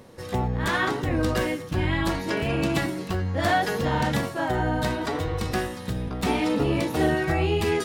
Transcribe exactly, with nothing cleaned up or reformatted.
I'm through with counting the stars above, and here's the reason